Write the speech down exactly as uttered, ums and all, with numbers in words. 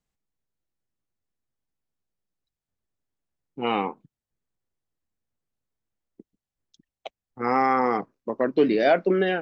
हाँ हाँ, पकड़ तो लिया यार तुमने।